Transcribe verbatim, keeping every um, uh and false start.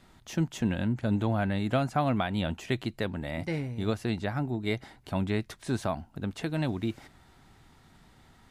춤추는 변동하는 이런 상황을 많이 연출했기 때문에 네. 이것은 이제 한국의 경제의 특수성, 그다음에 최근에 우리